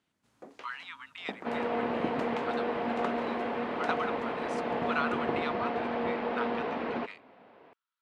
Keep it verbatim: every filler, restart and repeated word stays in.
பழைய வண்டியை ரிப்பேர் பண்ணி அதை ஒன்று பண்ணி படபடப்பான சூப்பரான வண்டியா மாத்துறதுக்கு நான் கத்துக்கிட்டு இருக்கேன்.